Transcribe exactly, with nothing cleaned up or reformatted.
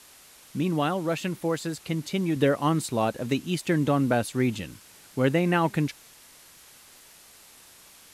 Meanwhile, Russian forces continued their onslaught of the eastern Donbas region, where they now control